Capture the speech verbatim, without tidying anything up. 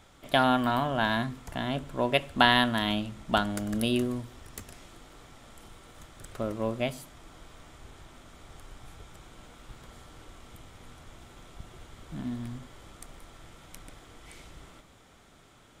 cho nó là cái project ba này bằng new project.